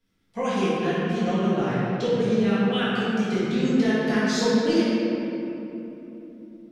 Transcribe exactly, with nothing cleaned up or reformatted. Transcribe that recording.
เพราะเหตุนั้นพี่น้องทั้งหลายจงพยายามมากขึ้นที่จะยืนยันการทรงเรียก